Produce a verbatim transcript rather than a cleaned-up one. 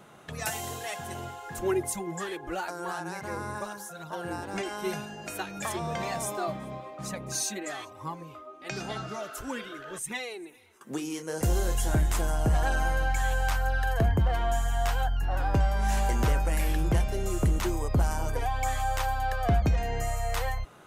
We are connected. twenty-two hundred block, my nigga. Props to the homie Mickey. Sock to my ass Check the shit out, homie. And the homegirl Twitty was handing. We in the hood turned up, and there ain't nothing you can do about it.